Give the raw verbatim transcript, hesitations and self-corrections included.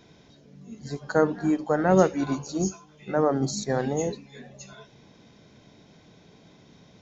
zikabwirwa n'ababiligi n'abamisiyoneri